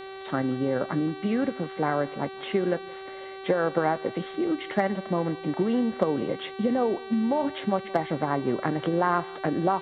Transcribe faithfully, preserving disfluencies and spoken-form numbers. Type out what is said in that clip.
time of year. I mean, beautiful flowers like tulips, gerbera. There's a huge trend at the moment in green foliage. You know, much, much better value, and it'll last a lot